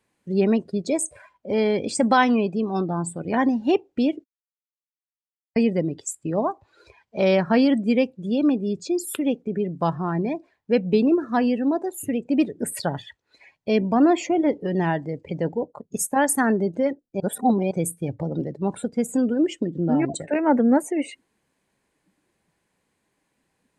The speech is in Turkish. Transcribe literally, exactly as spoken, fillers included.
Yemek yiyeceğiz. Eee, işte, banyo edeyim ondan sonra. Yani hep bir hayır demek istiyor. Eee, hayır direkt diyemediği için sürekli bir bahane ve benim hayırıma da sürekli bir ısrar. Eee, bana şöyle önerdi pedagog, "İstersen" dedi, "Moksut testi yapalım." dedi. Moksut testini duymuş muydun daha Yok, önce? duymadım. Nasıl bir şey?